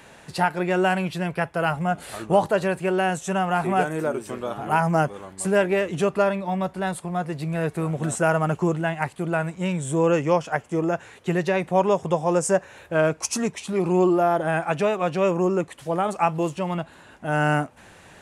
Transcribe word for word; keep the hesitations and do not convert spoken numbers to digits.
Chaqirganlaring uchun ham katta rahmat. Vaqt ajratganlaringiz uchun ham rahmat. Kelganinglar uchun rahmat. Rahmat. Sizlarga ijodlaring omad tilaymiz, hurmatli Jingalak T V muxlislari. Mana ko'rdilar, aktyorlarning eng zo'ri yosh aktyorlar. Kelajagi porloq, xudo xolasa, kuchli-kuchli rollar, ajoyib-ajoyib rollar kutib qolamiz. Abbosjon mana